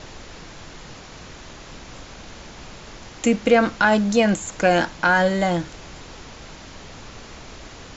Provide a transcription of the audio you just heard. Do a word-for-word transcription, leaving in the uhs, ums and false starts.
ты прям агентская алле